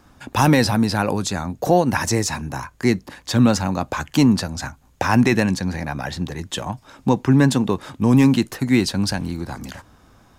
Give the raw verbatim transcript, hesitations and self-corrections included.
밤에 잠이 잘 오지 않고 낮에 잔다. 그게 젊은 사람과 바뀐 증상, 반대되는 증상이라 말씀드렸죠. 뭐 불면증도 노년기 특유의 증상이기도 합니다.